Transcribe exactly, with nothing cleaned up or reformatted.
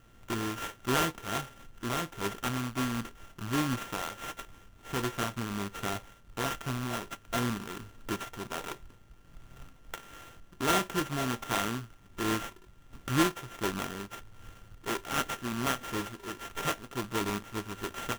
is lighter, lighter and indeed V-size, thirty-five millimeter black and white only digital body. Leica's monochrome is beautifully made. It actually matches its technical brilliance with its